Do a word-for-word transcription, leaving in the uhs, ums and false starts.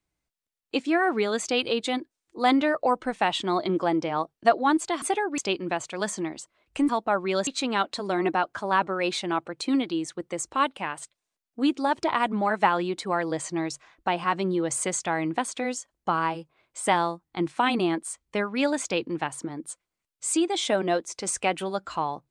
If you're a real estate agent, lender, or professional in Glendale that wants to consider real estate investor listeners, can help our real estate reaching out to learn about collaboration opportunities with this podcast. We'd love to add more value to our listeners by having you assist our investors buy, sell, and finance their real estate investments. See the show notes to schedule a call